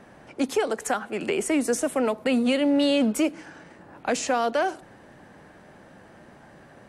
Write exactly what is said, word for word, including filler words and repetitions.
iki yıllık tahvilde ise yüzde sıfır nokta yirmi yedi aşağıda